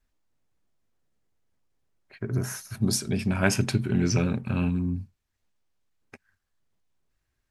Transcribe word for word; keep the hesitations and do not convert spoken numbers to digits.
Okay, das, das müsste nicht ein heißer Tipp irgendwie sein. Ähm,